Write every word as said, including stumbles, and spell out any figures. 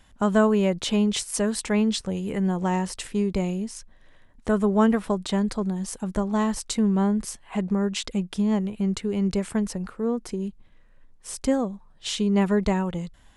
although he had changed so strangely in the last few days, though the wonderful gentleness of the last two months had merged again into indifference and cruelty, still she never doubted.